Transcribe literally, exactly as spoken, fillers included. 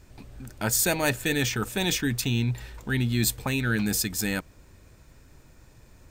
a semi-finish or finish routine, we're going to use planer in this example.